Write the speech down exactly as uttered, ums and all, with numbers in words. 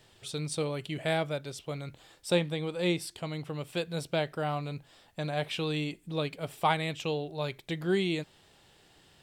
And so like you have that discipline, and same thing with Ace coming from a fitness background and, and actually like a financial like degree.